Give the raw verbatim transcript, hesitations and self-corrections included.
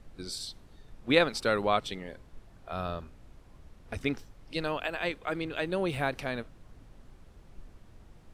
is we haven't started watching it. Um, I think, you know, and I, I mean, I know we had kind of